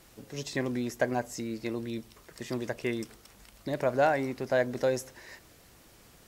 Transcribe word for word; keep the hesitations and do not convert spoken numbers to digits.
Życie nie lubi stagnacji, nie lubi, jak to się mówi, takiej, nie, prawda? I tutaj jakby to jest